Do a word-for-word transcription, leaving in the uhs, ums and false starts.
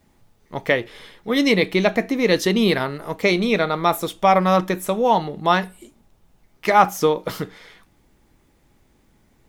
Ok, voglio dire che la cattiveria c'è in Iran. Ok, in Iran ammazza, sparano ad altezza uomo, ma cazzo